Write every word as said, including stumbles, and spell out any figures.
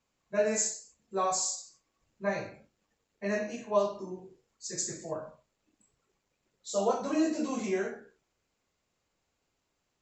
That is plus nine. And then equal to sixty-four. So what do we need to do here?